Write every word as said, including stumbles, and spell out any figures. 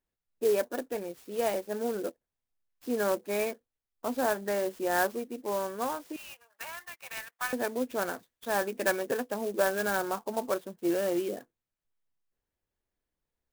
que ella pertenecía a ese mundo, sino que, o sea, le decía algo y tipo, no, sí, dejen de querer parecer buchonas. O sea, literalmente la están juzgando nada más como por su estilo de vida.